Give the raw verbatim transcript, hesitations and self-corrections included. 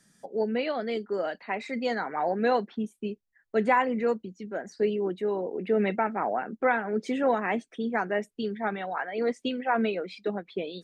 我没有那个台式电脑嘛，我没有 P C， 我家里只有笔记本，所以我就我就没办法玩。不然我其实我还挺想在 Steam 上面玩的，因为 Steam 上面游戏都很便宜。